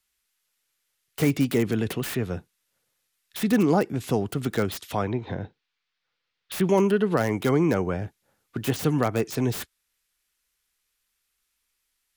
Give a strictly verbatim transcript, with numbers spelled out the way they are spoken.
Katy gave a little shiver. She didn't like the thought of a ghost finding her. She wandered around going nowhere, with just some rabbits and a